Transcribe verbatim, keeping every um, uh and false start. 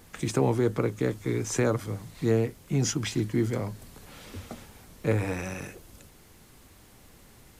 porque estão a ver para que é que serve e é insubstituível. É,